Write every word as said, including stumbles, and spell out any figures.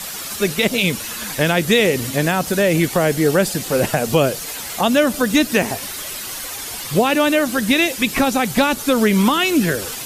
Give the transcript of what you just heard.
the game. And I did. And now today he'd probably be arrested for that. But I'll never forget that. Why do I never forget it? Because I got the reminder.